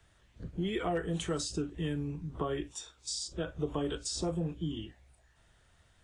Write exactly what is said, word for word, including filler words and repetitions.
We are interested in byte, the byte at seven E.